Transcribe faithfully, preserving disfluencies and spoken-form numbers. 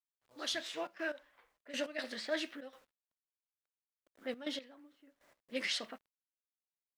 Moi, chaque fois que, que je regarde ça, je pleure. Vraiment, j'ai les larmes aux yeux. Bien que je ne sois pas.